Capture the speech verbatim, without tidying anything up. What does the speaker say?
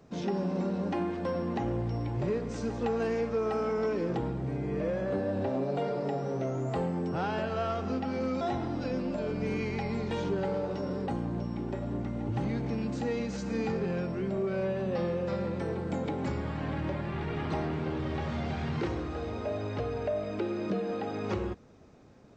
It's a flavor in the air. I love the blue of Indonesia. You can taste it everywhere.